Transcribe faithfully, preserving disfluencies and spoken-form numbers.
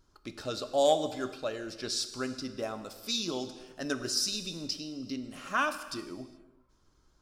because all of your players just sprinted down the field and the receiving team didn't have to,